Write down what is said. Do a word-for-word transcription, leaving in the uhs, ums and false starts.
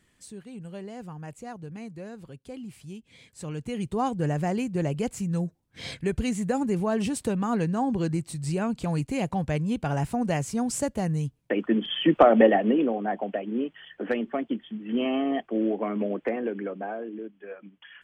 assurer une relève en matière de main-d'œuvre qualifiée sur le territoire de la vallée de la Gatineau. Le président dévoile justement le nombre d'étudiants qui ont été accompagnés par la Fondation cette année. Ça a été une super belle année. Là, on a accompagné vingt-cinq étudiants pour un montant là, global là, de